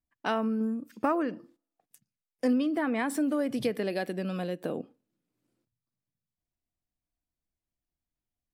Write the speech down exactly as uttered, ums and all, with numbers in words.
Um, Paul, în mintea mea sunt două etichete legate de numele tău.